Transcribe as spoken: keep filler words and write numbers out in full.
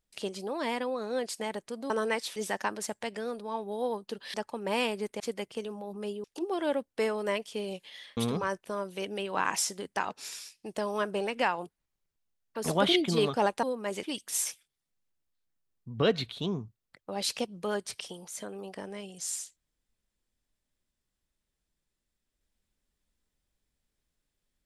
que eles não eram antes, né? Era tudo na Netflix, acaba se apegando um ao outro, da comédia, tem daquele humor meio humor europeu, né? Que é Hum? acostumado a ver meio ácido e tal. Então é bem legal. Eu Eu super acho que numa indico, ela tá no Netflix. Bud King, Eu acho que é Budkin, se eu não me engano, é isso.